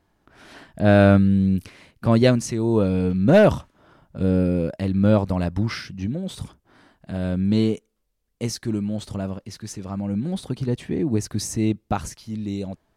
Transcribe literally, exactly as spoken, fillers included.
Euh, quand Yaon Seo euh, meurt, euh, elle meurt dans la bouche du monstre. Euh, mais est-ce que le monstre, est-ce que c'est vraiment le monstre qui l'a tué, ou est-ce que c'est parce qu'il est en